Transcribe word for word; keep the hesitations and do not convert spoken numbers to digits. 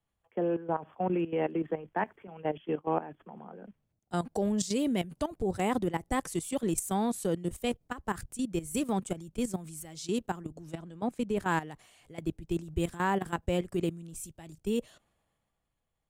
quels en seront les, les impacts et on agira à ce moment-là. Un congé, même temporaire, de la taxe sur l'essence ne fait pas partie des éventualités envisagées par le gouvernement fédéral. La députée libérale rappelle que les municipalités